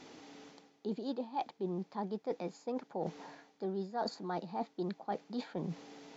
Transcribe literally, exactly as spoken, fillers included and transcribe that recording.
If it had been targeted at Singapore, the results might have been quite different.